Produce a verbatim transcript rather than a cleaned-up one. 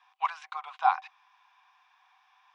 What is the good of that?